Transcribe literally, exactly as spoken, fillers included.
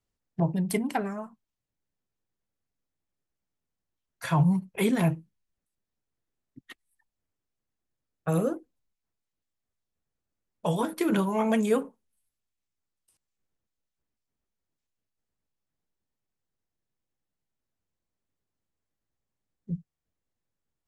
một nghìn chín calo. Không, ý là ừ. Ủa chứ bình thường con ăn bao nhiêu?